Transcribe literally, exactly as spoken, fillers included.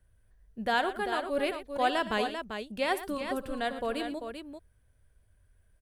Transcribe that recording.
দ্বারকানগরের কলাবাই gas দুর্ঘটনার পরে